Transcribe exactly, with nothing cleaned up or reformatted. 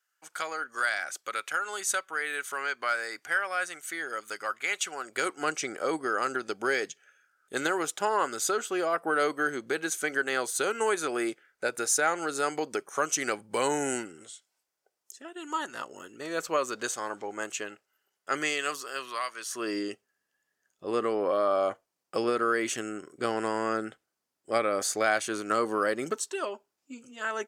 colored grass, but eternally separated from it by a paralyzing fear of the gargantuan goat-munching ogre under the bridge. And there was Tom, the socially awkward ogre who bit his fingernails so noisily that the sound resembled the crunching of bones. See, I didn't mind that one. Maybe that's why it was a dishonorable mention. I mean, it was, it was obviously a little uh, alliteration going on, a lot of slashes and overwriting, but still, I like